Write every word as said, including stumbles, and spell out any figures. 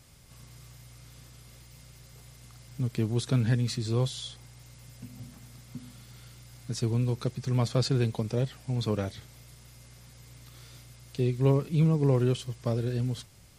Lo que buscan Génesis dos, el segundo capítulo más fácil de encontrar. Vamos a orar. Qué himno glorioso, Padre, hemos